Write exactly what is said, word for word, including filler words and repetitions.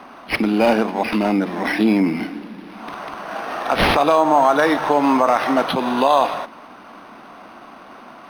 بسم الله الرحمن الرحیم. السلام علیکم و رحمت الله.